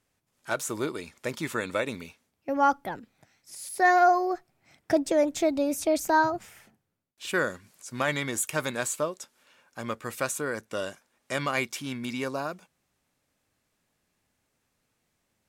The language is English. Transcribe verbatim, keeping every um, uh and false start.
Absolutely. Thank you for inviting me. You're welcome. So, could you introduce yourself? Sure. So my name is Kevin Esvelt. I'm a professor at the M I T Media Lab.